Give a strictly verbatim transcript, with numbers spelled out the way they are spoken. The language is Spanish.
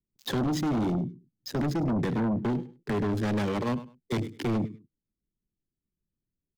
Sorry si, sorry si te interrumpo, pero o sea, la verdad es que